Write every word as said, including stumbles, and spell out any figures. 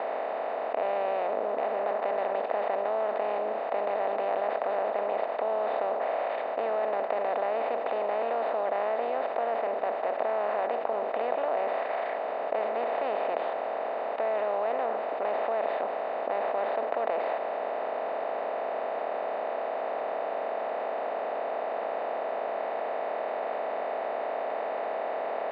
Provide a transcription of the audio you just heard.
eh, mantener mi casa en orden, tener al día las cosas de mi esposo y bueno, tener la disciplina y los horarios para sentarte a trabajar y cumplirlo es, es difícil, pero bueno, me esfuerzo, me esfuerzo por eso.